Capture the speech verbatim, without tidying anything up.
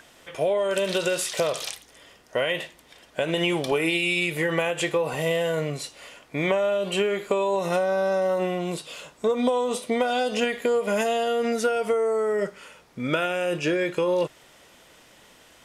Pour it into this cup, right? And then you wave your magical hands. Magical hands, the most magic of hands ever. Magical